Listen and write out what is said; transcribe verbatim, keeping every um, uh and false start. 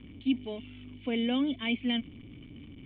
equipo fue Long Island